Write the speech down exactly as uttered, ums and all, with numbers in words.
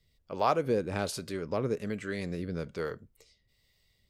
a lot of it has to do, a lot of the imagery and the, even the, the